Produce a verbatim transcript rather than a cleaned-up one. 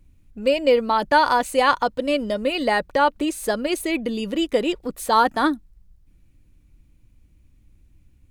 में निर्माता आसेआ अपने नमें लैपटाप दी समें सिर डलीवरी करी उत्साहत आं।